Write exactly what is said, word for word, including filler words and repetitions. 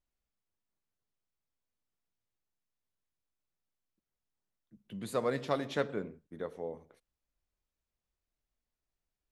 Du bist aber nicht Charlie Chaplin, wie davor.